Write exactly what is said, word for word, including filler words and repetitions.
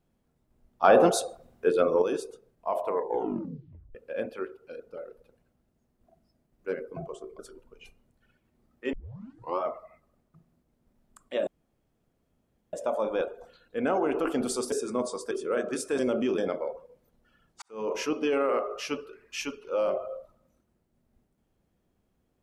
Items is on the list after or enter a directory. Very composite. That's a good question. In, uh, yeah, stuff like that. And now we're talking to this is not sustainability, right? This is sustainable. So should there should should uh,